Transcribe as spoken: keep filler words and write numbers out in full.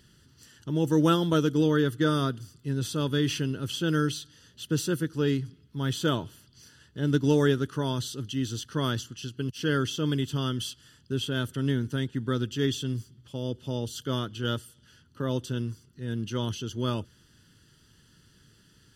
I'm overwhelmed by the glory of God in the salvation of sinners, specifically myself, and the glory of the cross of Jesus Christ, which has been shared so many times this afternoon. Thank you, Brother Jason, Paul, Paul, Scott, Jeff, Carlton, and Josh as well.